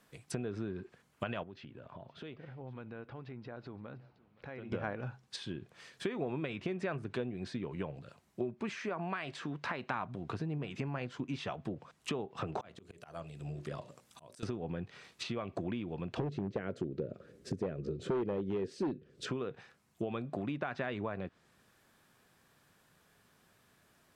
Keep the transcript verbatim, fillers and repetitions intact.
真的是蛮了不起的哈。所以我们的通勤家族们太厉害了，是，所以我们每天这样子耕耘是有用的。我不需要迈出太大步，可是你每天迈出一小步，就很快就可以达到你的目标了。好，这是我们希望鼓励我们通勤家族的，是这样子。所以呢，也是除了我们鼓励大家以外呢。